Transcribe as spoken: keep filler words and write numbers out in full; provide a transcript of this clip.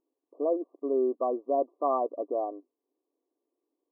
Place Blue by Z five again.